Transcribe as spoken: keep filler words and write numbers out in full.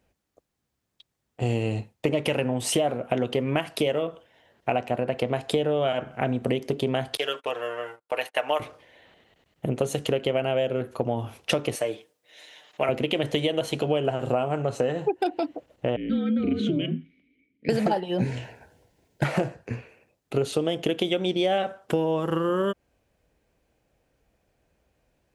eh, tenga que renunciar a lo que más quiero, a la carrera que más quiero, a, a mi proyecto que más quiero por, por este amor. Entonces creo que van a haber como choques ahí. Bueno, creo que me estoy yendo así como en las ramas, no sé. Eh, No, no, no. resumen. Es válido. Resumen, creo que yo me iría por